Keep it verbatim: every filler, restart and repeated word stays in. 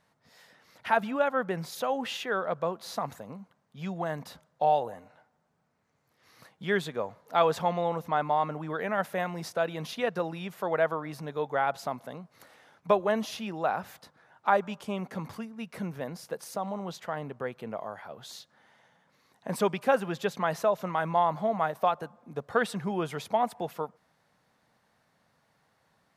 Have you ever been so sure about something, you went all in? Years ago, I was home alone with my mom, and we were in our family study, and she had to leave for whatever reason to go grab something. But when she left, I became completely convinced that someone was trying to break into our house. And so because it was just myself and my mom home, I thought that the person who was responsible for